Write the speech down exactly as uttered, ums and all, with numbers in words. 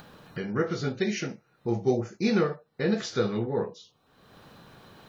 and representation of both inner and external worlds.